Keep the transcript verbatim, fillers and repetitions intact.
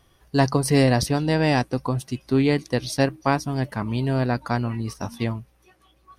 La consideración de beato constituye el tercer paso en el camino de la canonización.